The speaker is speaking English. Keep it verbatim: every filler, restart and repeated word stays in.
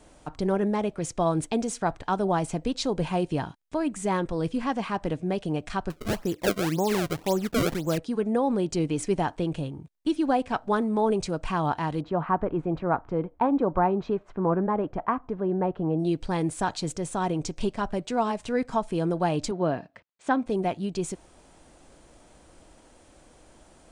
an automatic response and disrupt otherwise habitual behavior. For example, if you have a habit of making a cup of coffee every morning before you go to work, you would normally do this without thinking. If you wake up one morning to a power outage, your habit is interrupted and your brain shifts from automatic to actively making a new plan, such as deciding to pick up a drive-through coffee on the way to work, something that you disagree